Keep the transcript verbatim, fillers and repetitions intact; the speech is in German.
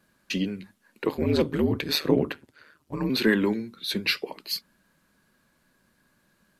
Doch unser Blut ist rot und unsere Lungen sind schwarz.